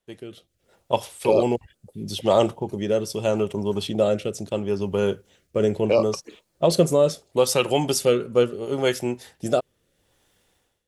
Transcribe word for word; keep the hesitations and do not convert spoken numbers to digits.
entwickelt. Auch für Ja, Ono, sich mal angucke, wie der das so handelt und so, dass ich ihn da einschätzen kann, wie er so bei, bei den Kunden ja. ist. Aber ist ganz nice. Läufst halt rum, bist bei, bei irgendwelchen, die sind